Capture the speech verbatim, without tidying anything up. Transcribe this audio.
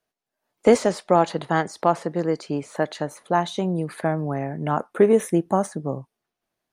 This has brought advanced possibilities such as flashing new firmware not previously possible.